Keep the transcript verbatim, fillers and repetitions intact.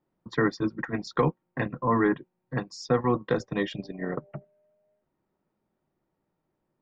services between Skopje and Ohrid and several destinations in Europe.